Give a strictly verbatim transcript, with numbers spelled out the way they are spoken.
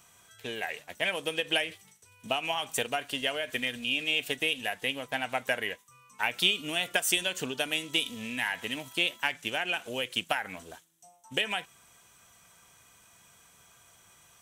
play. Acá en el botón de play vamos a observar que ya voy a tener mi N F T. La tengo acá en la parte de arriba. Aquí no está haciendo absolutamente nada. Tenemos que activarla o equipárnosla. Vemos aquí.